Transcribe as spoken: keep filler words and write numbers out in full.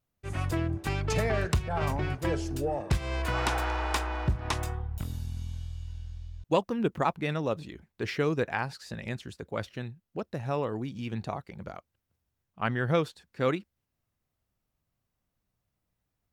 Tear down this wall. Welcome to Propaganda Loves You, the show that asks and answers the question, what the hell are we even talking about? I'm your host, Cody.